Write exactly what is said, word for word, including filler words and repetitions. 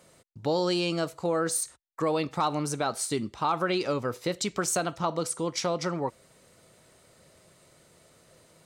Bullying, of course, growing problems about student poverty. Over fifty percent of public school children were